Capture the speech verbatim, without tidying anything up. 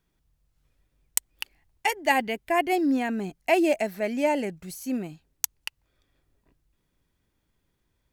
Eda ɖeka ɖe miame eye evelia le ɖusime.